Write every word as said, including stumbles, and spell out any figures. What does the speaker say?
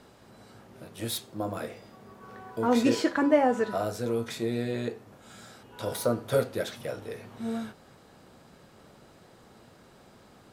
жүсіп мамай. Ал киши кандай азыр? Азыр о киши тоқсан төрт жашка келди.